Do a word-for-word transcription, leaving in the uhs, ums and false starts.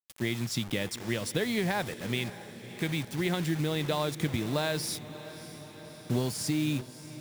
free agency gets real. So there you have it. I mean, could be three hundred million dollars, could be less. We'll see